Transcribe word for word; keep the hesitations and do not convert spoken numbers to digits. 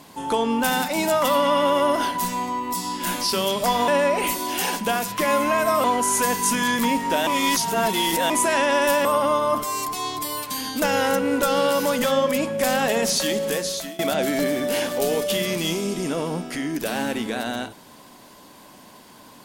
こんな色照明だけれど切みたいしたり愛せを何度も読み返してしまうお気に入りのくだりが